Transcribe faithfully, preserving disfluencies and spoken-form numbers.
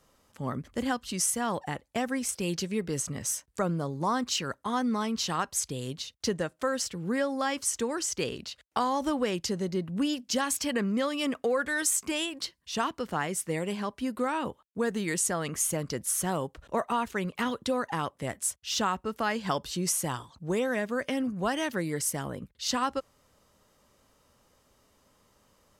that helps you sell at every stage of your business. From the launch your online shop stage to the first real-life store stage, all the way to the did we just hit a million orders stage. Shopify's there to help you grow. Whether you're selling scented soap or offering outdoor outfits, Shopify helps you sell. Wherever and whatever you're selling, Shopify